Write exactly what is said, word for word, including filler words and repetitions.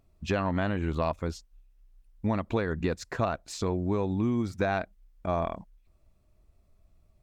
general manager's office when a player gets cut. So we'll lose that uh,